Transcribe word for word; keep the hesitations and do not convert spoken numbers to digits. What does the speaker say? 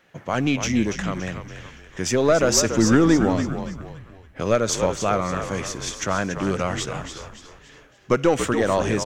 I need you to come in, because he'll let us, if we really want, he'll let us fall flat on our faces, trying to do it ourselves. But don't forget all his